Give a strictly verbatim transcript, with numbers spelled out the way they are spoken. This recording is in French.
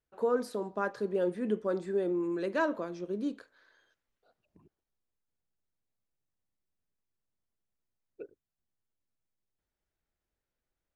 l'école sont pas très bien vus de point de vue même légal, quoi, juridique.